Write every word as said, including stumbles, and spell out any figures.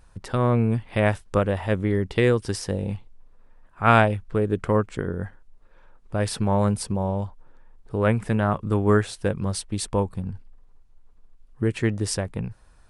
tongue hath but a heavier tale to say. I play the torturer, by small and small, to lengthen out the worst that must be spoken. Richard the Second.